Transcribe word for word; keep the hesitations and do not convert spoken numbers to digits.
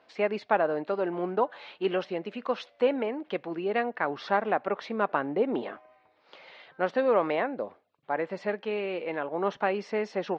se ha disparado en todo el mundo y los científicos temen que pudieran causar la próxima pandemia. No estoy bromeando. Parece ser que en algunos países es